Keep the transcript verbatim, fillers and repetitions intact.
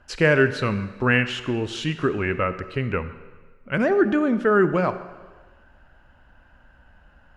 scattered some branch schools secretly about the kingdom, and they were doing very well.